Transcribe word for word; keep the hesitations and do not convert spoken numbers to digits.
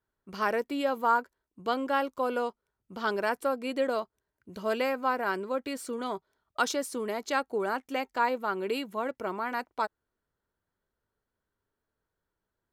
भारतीय वाग, बंगाल कोलो, भांगराचो गीदडो, धोले वा रानवटी सुणो अशे सुण्याच्या कुळांतले कांय वांगडीय व्हड प्रमाणांत पातळटात.